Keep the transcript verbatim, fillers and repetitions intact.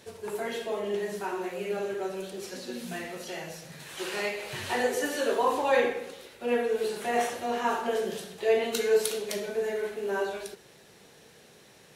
The firstborn in his family, he had other brothers and sisters, the Bible says. Okay? And it says that at one point, whenever there was a festival happening down in Jerusalem, remember they were from Nazareth,